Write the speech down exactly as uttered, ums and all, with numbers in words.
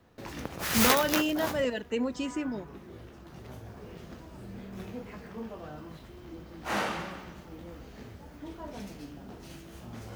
No, Lina, me divertí muchísimo.